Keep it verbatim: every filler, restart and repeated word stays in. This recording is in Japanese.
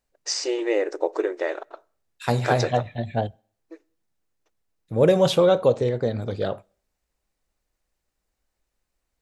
C メールとか送るみたいなはいはいはい感じだった。はいはい。俺も小学校低学年の時は